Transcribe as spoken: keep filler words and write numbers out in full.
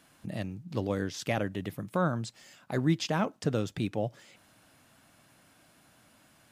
and the lawyers scattered to different firms, I reached out to those people.